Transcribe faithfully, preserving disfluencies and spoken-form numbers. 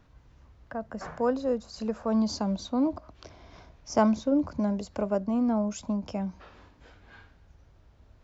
как использовать в телефоне samsung samsung на беспроводные наушники